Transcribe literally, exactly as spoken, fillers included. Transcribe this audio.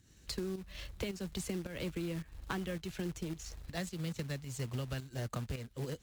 to tenth of December every year under different themes. As you mentioned, that is a global uh, campaign.